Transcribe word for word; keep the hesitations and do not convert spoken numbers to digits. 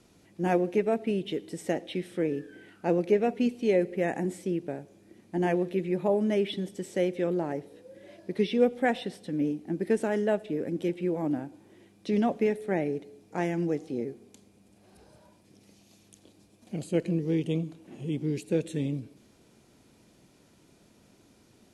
And I will give up Egypt to set you free. I will give up Ethiopia and Seba, and I will give you whole nations to save your life. Because you are precious to me, and because I love you and give you honor. Do not be afraid, I am with you. Our second reading, Hebrews thirteen.